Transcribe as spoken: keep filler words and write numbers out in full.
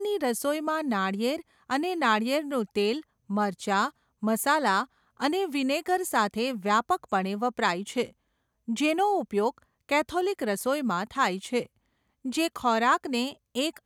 ગુજરાતની રસોઈમાં નાળિયેર અને નાળિયેરનું તેલ, મરચાં, મસાલા અને વિનેગર સાથે વ્યાપકપણે વપરાય છે, જેનો ઉપયોગ કેથોલિક રસોઈમાં થાય છે, જે ખોરાકને એક